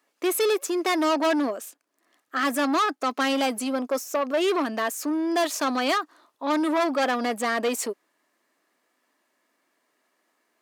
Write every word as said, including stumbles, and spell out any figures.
त्यसैले चिन्ता नगर्नुहोस्, आज म तपाईँलाई जीवनको सबैभन्दा सुन्दर समय अनुभव गराउन जाँदैछु।